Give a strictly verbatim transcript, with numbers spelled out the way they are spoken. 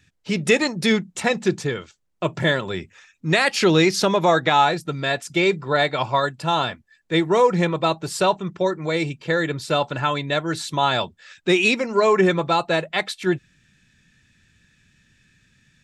He didn't do tentative, apparently. Naturally, some of our guys, the Mets, gave Greg a hard time. They rode him about the self-important way he carried himself and how he never smiled. They even rode him about that extra